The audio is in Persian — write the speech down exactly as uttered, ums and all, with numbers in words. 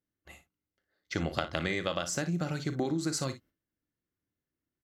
نه. چه مقدمه و بستری برای بروز سایه